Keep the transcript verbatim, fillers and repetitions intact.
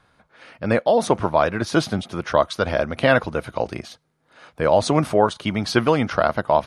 And they also provided assistance to the trucks that had mechanical difficulties. They also enforced keeping civilian traffic off